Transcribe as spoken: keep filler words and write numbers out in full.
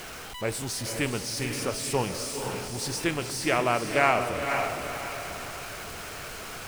mas um sistema de sensações, um sistema que se alargava